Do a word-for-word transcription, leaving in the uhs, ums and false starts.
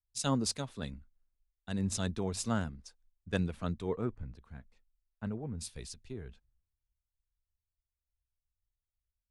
Sound the scuffling. An inside door slammed. Then the front door opened a crack, and a woman's face appeared.